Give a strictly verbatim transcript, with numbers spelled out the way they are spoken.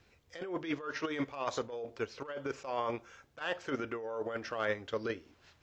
and it would be virtually impossible to thread the thong back through the door when trying to leave.